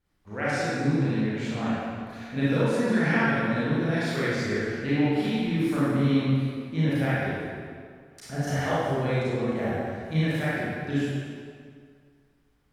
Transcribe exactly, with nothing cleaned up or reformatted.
aggressive movement in your spine. And if those things are happening, and look at the next phrase here, it will keep you from being ineffective. That's a helpful way to look at it. Ineffective. There's